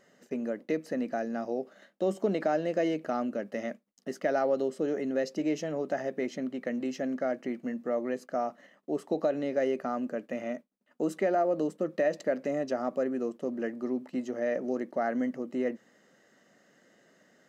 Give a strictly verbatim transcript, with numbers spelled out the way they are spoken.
Finger tip से निकालना हो तो उसको निकालने का ये काम करते हैं। इसके अलावा दोस्तों जो इन्वेस्टिगेशन होता है पेशेंट की कंडीशन का, ट्रीटमेंट प्रोग्रेस का, उसको करने का ये काम करते हैं। उसके अलावा दोस्तों टेस्ट करते हैं जहाँ पर भी दोस्तों ब्लड ग्रुप की जो है वो रिक्वायरमेंट होती है।